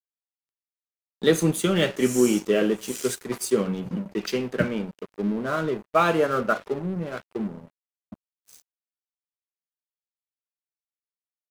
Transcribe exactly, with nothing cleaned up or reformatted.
Le funzioni attribuite alle circoscrizioni di decentramento comunale variano da comune a comune.